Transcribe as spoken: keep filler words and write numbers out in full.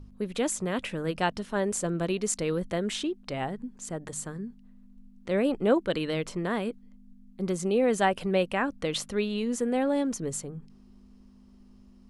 "We've just naturally got to find somebody to stay with them sheep, Dad," said the son. "There ain't nobody there tonight, and as near as I can make out there's three ewes and their lambs missing."